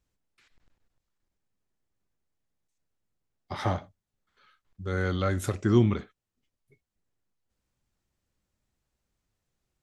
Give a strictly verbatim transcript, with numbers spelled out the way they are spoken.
Ajá, de la incertidumbre.